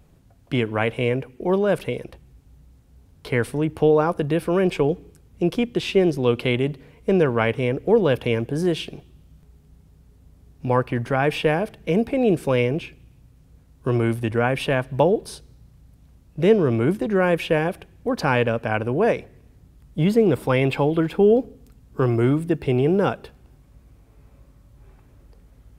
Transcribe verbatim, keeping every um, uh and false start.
be it right hand or left hand. Carefully pull out the differential and keep the shins located in their right hand or left hand position. Mark your drive shaft and pinion flange, remove the drive shaft bolts, then remove the drive shaft or tie it up out of the way. Using the flange holder tool, remove the pinion nut.